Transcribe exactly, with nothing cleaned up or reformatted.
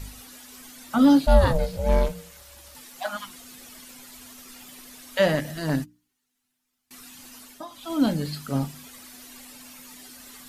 ああ、そうなんですね。あの、ええ、ええ。あ、そうなんですか。